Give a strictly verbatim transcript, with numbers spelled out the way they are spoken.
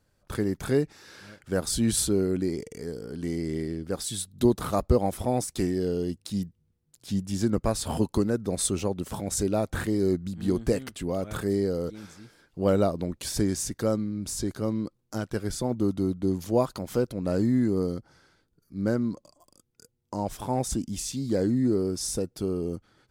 très lettrés, versus, euh, les, euh, les, versus d'autres rappeurs en France qui, euh, qui, qui disaient ne pas se reconnaître dans ce genre de français-là, très euh, bibliothèque, mmh, tu vois, ouais, très... Euh, voilà, donc c'est, c'est, comme, c'est comme intéressant de, de, de voir qu'en fait, on a eu, euh, même en France et ici, il y a eu euh, cette... Euh,